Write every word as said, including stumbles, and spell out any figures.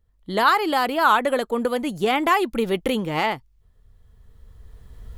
Lorry லாரியா ஆடுகள கொண்டு வந்து ஏன்டா இப்படி வெட்றீங்க?